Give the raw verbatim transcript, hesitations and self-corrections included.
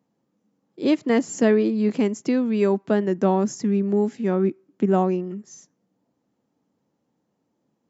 if necessary you can still reopen the doors to remove your belongings